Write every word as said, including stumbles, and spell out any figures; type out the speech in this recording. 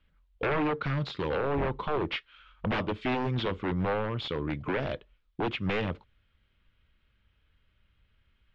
or your counselor or your coach about the feelings of remorse or regret which may have